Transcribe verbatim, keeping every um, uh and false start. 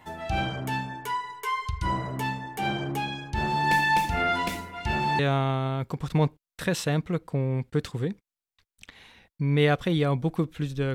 C'est un comportement très simple qu'on peut trouver. Mais après, il y a beaucoup plus de